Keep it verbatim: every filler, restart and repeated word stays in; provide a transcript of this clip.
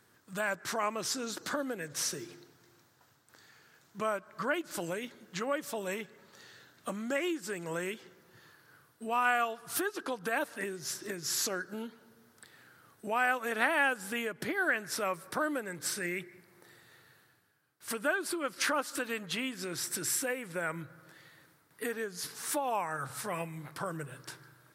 that promises permanency. But gratefully, joyfully, amazingly, while physical death is, is certain, while it has the appearance of permanency, for those who have trusted in Jesus to save them, it is far from permanent.